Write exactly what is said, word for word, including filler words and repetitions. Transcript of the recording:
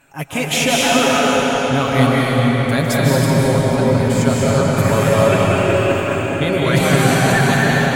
I can't shut her. No, and that's the most important thing, is shut her. Anyway.